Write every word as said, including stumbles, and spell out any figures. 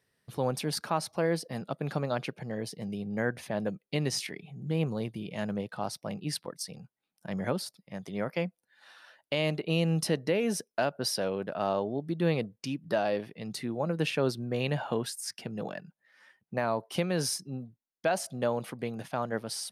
influencers, cosplayers, and up-and-coming entrepreneurs in the nerd fandom industry, namely the anime, cosplay, and esports scene. I'm your host, Anthony Yorke, and in today's episode, uh, we'll be doing a deep dive into one of the show's main hosts, Kim Nguyen. Now, Kim is best known for being the founder of a